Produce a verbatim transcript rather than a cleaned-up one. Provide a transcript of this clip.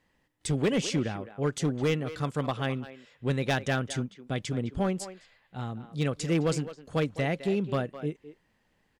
to win a shootout or to win a come from behind when they got down to by too many points. Um, you know, today wasn't quite that game, but it,